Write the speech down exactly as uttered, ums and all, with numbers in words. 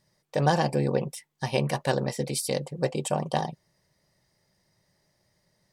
Dyma'r adwy o wynt a hen gapel y Methodistiaid wedi droi'n dai.